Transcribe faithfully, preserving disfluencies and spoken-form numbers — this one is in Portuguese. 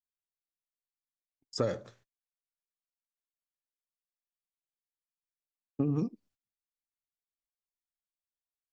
Certo. Uhum.